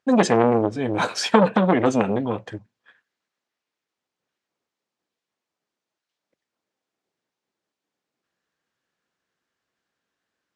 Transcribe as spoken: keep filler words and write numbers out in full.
하는 게 재밌는 거지 막 수영을 하고 이러진 않는 것 같아요.